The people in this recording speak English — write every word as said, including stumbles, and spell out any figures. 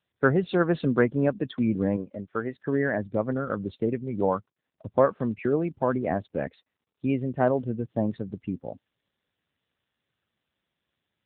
For his service in breaking up the Tweed Ring and for his career as governor of the state of New York, apart from purely party aspects, he is entitled to the thanks of the people.